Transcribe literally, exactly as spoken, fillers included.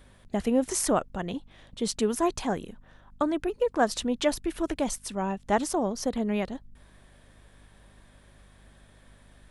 Nothing of the sort, Bunny. Just do as I tell you. Only bring your gloves to me just before the guests arrive. That is all, said Henrietta.